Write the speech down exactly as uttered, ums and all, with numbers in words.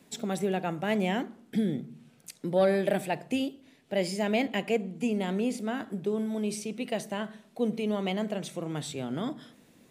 com es diu la campanya, vol reflectir precisament aquest dinamisme d'un municipi que està contínuament en transformació, no?